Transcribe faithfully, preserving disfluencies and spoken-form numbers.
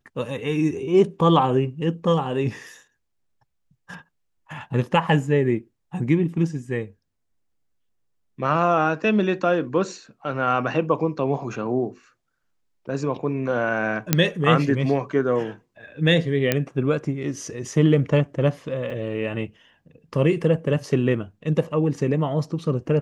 ايه إيه الطلعة دي؟ ايه الطلعة دي؟ هنفتحها ازاي دي؟ هنجيب الفلوس ازاي؟ ما هتعمل ايه؟ طيب بص، انا بحب اكون طموح وشغوف. لازم اكون آه، ما- ماشي عندي ماشي. طموح كده و... ماشي ماشي، يعني انت دلوقتي س- سلم تلات آلاف، آه، آه، يعني طريق تلات آلاف سلمة، انت في اول سلمة عاوز توصل ل